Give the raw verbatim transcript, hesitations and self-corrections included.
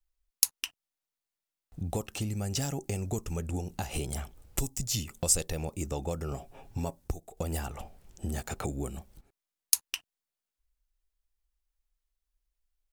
Got Kilimanjaro en got maduong' ahinya. Thoth ji osetemo idho godno ma pok onyalo nyaka kawuono.